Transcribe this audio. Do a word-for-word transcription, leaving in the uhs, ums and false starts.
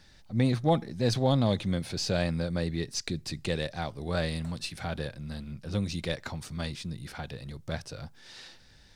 I mean, if one, there's one argument for saying that maybe it's good to get it out of the way, and once you've had it, and then as long as you get confirmation that you've had it and you're better.